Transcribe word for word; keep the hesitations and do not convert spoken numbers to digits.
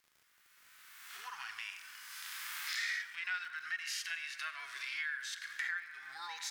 What do I mean? We know there have been many studies done over the years comparing the world's